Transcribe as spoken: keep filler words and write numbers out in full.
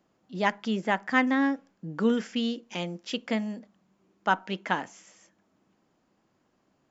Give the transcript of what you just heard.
Yakizakana Kulfi and Chicken Paprikas